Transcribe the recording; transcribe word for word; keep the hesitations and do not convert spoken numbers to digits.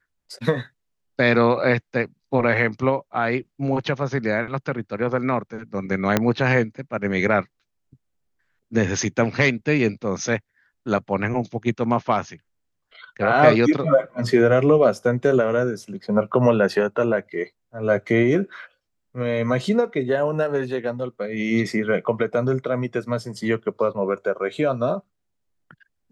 Pero, este, por ejemplo, hay mucha facilidad en los territorios del norte, donde no hay mucha gente para emigrar. Necesitan gente y entonces la ponen un poquito más fácil. Creo que Ah, hay sí, otro, para considerarlo bastante a la hora de seleccionar como la ciudad a la que, a la que ir. Me imagino que ya una vez llegando al país y re- completando el trámite es más sencillo que puedas moverte a región, ¿no?